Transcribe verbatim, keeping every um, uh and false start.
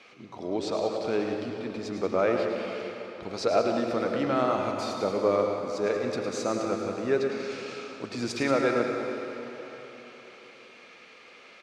große Aufträge gibt in diesem Bereich. Professor Erdely von der B I M A hat darüber sehr interessant referiert und dieses Thema werden wir